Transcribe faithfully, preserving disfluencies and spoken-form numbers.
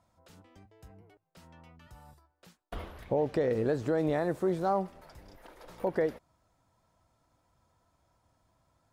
Okay, let's drain the antifreeze now. Okay.